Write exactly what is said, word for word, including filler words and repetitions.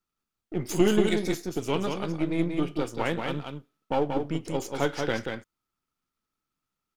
Im Frühling ist es besonders angenehm, durch das Weinanbaugebiet aus Kalkstein